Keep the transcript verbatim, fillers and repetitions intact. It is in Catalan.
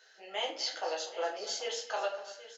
menys que les planícies que la